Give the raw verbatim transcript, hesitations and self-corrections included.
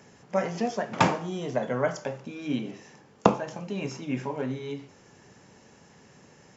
but it's just like Barney it's like the rice patty it's like something you see before already